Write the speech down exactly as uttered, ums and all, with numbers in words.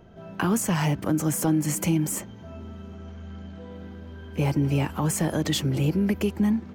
Außerhalb unseres Sonnensystems. Werden wir außerirdischem Leben begegnen?